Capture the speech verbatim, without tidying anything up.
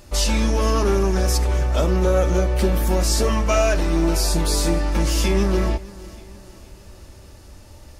You wanna risk? I'm not looking for somebody with some superhuman